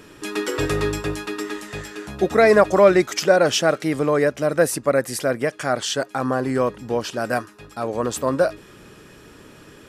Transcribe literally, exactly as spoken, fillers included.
Ukraina qurolli kuchlari sharqiy viloyatlarda separatistlarga qarshi amaliyot boshladi. Afg'onistonda